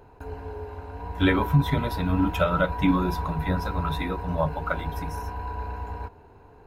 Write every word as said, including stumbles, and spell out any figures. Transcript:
Delegó funciones en un luchador activo de su confianza conocido como Apocalipsis.